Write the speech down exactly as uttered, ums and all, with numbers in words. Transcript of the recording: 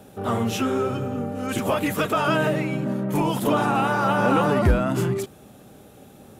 Un jeu, tu crois qu'il ferait pareil pour toi? Alors les gars...